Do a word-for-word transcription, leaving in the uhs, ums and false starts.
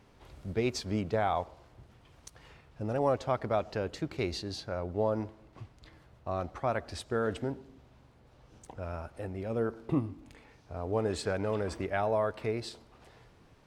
Bates v. Dow. And then I want to talk about uh, two cases, uh, one on product disparagement, uh, and the other uh, one is uh, known as the Alar case.